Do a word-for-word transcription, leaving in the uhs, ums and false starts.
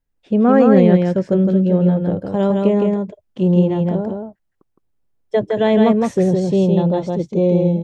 ひまわりの約束の時もなんかカラオケの時になんか、じゃあクライマックスのシーン流してて、